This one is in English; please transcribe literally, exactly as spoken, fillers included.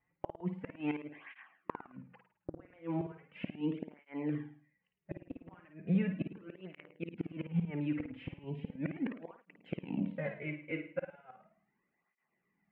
posts saying um, women want to change men. You want to, you, you believe that if you believe in him, you can change him. Men don't want to be changed. It, it's uh,